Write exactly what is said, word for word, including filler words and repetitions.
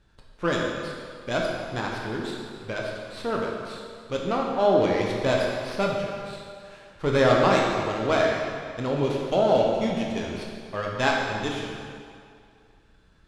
Friends, best masters, best servants, but not always best subjects, for they are like to run away, and almost all fugitives are of that condition.